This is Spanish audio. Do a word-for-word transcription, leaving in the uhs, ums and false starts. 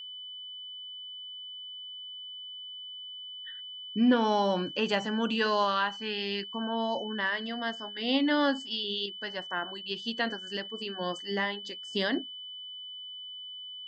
No, ella se murió hace como un año más o menos y pues ya estaba muy viejita, entonces le pusimos la inyección